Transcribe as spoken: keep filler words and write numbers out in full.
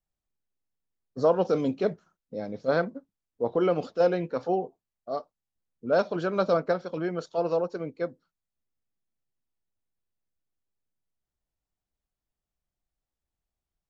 ذرة من كبر يعني، فاهم؟ وكل مختال كفور. آه. لا يدخل الجنة من كان في قلبه مثقال ذرة من كبر.